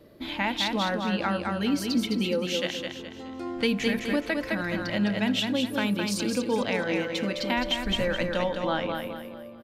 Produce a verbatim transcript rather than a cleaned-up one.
Hatched larvae are released into the ocean. They drift with the current and eventually find a suitable area to attach for their adult life.